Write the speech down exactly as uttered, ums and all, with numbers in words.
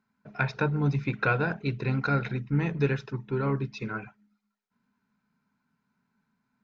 Ha estat modificada i trenca el ritme de l'estructura original.